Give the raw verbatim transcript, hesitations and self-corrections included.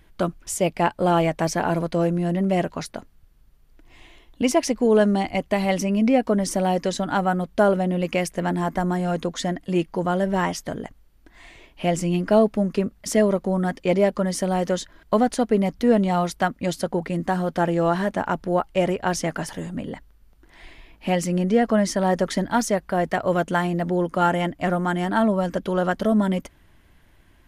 sekä laaja tasa-arvotoimijoiden verkosto. Lisäksi kuulemme, että Helsingin Diakonissalaitos on avannut talven yli kestävän hätämajoituksen liikkuvalle väestölle. Helsingin kaupunki, seurakunnat ja Diakonissalaitos ovat sopineet työnjaosta, jossa kukin taho tarjoaa hätäapua eri asiakasryhmille. Helsingin Diakonissalaitoksen asiakkaita ovat lähinnä Bulgarian ja Romanian alueelta tulevat romanit